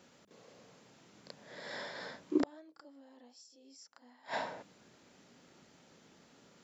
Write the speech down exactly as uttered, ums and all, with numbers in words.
банковая российская